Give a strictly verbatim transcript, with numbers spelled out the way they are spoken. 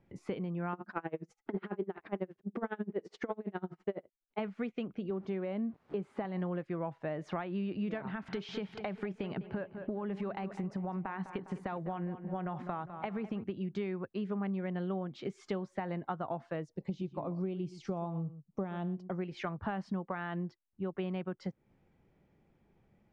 sitting in your archives and having that kind of brand that's strong enough that everything that you're doing is selling all of your offers, right? You you don't yeah. have to shift everything and put all of your eggs into one basket to sell one one offer. Everything that you do, even when you're in a launch, is still selling other offers because you've got a really strong brand, a really strong personal brand. You're being able to